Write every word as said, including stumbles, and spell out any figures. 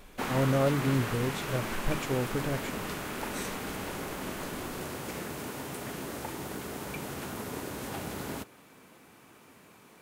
All non-beam birds have perpetual protection.